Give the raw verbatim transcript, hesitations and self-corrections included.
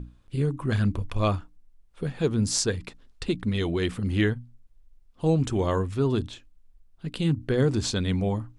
"Dear Grandpapa, for heaven's sake, take me away from here, home to our village. I can't bear this any more.